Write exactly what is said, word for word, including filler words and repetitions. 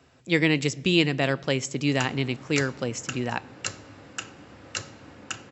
you're going to just be in a better place to do that and in a clearer place to do that.